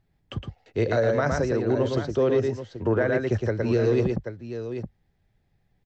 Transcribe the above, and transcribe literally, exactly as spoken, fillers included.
Eh, además, hay algunos sectores rurales que hasta el día de hoy, hasta el día de hoy